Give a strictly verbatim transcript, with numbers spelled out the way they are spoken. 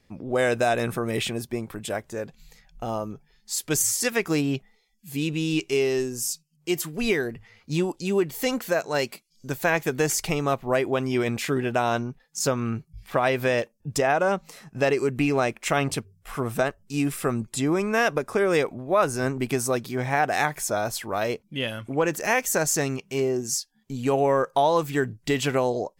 where that information is being projected. Um, specifically, V B is, it's weird. You you would think that like the fact that this came up right when you intruded on some private data, that it would be like trying to prevent you from doing that, but clearly it wasn't, because like you had access, right? Yeah. What it's accessing is your all of your digital